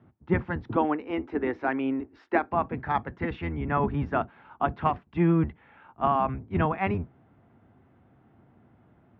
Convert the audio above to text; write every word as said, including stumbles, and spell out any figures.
difference going into this. I mean, step up in competition. You know, he's a, a tough dude. Um, you know, any